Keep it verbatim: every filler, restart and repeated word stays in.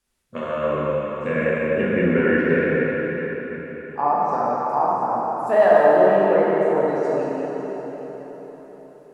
Um, and it'll be very fitting. Awesome, awesome. Phil, what are you grateful for this week?